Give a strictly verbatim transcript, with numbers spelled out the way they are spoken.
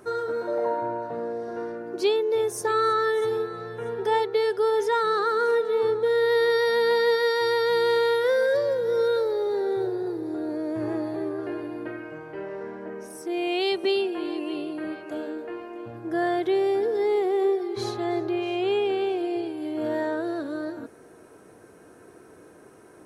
जिन साण गड गुजार में से बीत गर